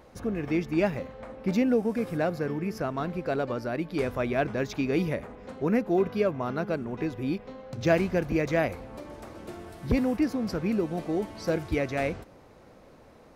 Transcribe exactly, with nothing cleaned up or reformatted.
को निर्देश दिया है कि जिन लोगों के खिलाफ जरूरी सामान की कालाबाजारी की एफ आई आर दर्ज की गई है उन्हें कोर्ट की अवमानना का नोटिस भी जारी कर दिया जाए। ये नोटिस उन सभी लोगों को सर्व किया जाए